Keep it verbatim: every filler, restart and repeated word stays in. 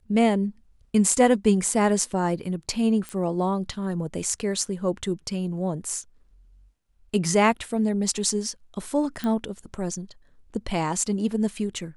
Men, instead of being satisfied in obtaining for a long time what they scarcely hope to obtain once, exact from their mistresses a full account of the present, the past, and even the future.